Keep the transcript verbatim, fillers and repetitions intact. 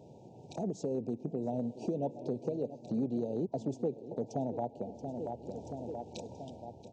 I would say there'd be people lined queuing up to kill you, the U D A. As we speak, they're trying to back you, trying to back you, trying to back you, trying to back you.